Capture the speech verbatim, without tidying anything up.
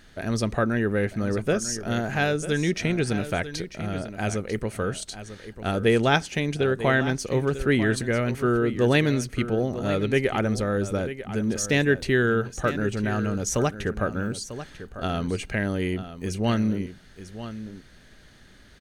Amazon partner, you're very familiar with this, uh, has their new changes in effect uh, as of April first. Uh, they last changed their requirements over three years ago, and for the layman's people, uh, the big items are is that the standard tier partners are now known as select tier partners, um, which apparently is one...